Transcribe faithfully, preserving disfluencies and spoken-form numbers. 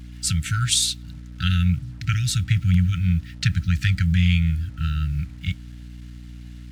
some firsts, um, but also people you wouldn't typically think of being um,